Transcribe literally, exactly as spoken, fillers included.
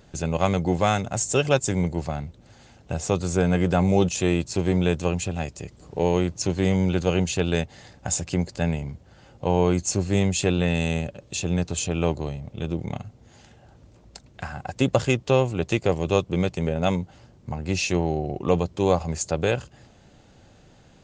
זה נורא מגוון, אז צריך להציג מגוון. לעשות איזה, נגיד, עמוד שעיצובים לדברים של הייטק, או עיצובים לדברים של עסקים קטנים, או עיצובים של, של נטו של לוגויים, לדוגמה. הטיפ הכי טוב לתיק עבודות, באמת, אם בן אדם מרגיש שהוא לא בטוח, מסתבך,